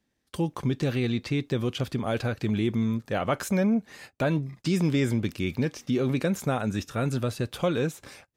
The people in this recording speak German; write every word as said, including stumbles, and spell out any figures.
Druck mit der Realität der Wirtschaft, dem Alltag, dem Leben der Erwachsenen, dann diesen Wesen begegnet, die irgendwie ganz nah an sich dran sind, was ja toll ist.